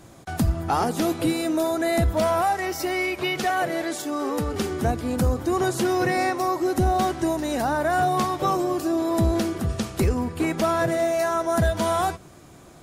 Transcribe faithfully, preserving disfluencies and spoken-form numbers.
আজও কি মনে পড়ে সেই গিটারের সুর, নাকি নতুন সুরে মুগ্ধ তুমি হারাও বহুদূর? কেউ কি পারে আমার মত